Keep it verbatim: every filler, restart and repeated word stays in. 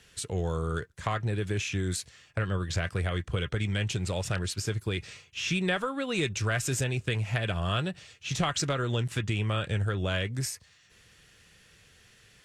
or cognitive issues. I don't remember exactly how he put it, but he mentions Alzheimer's specifically. She never really addresses anything head on. She talks about her lymphedema in her legs.